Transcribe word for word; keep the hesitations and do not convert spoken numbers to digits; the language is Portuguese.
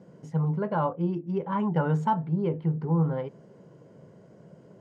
Isso é muito legal. E e ah, então, eu sabia que o Duna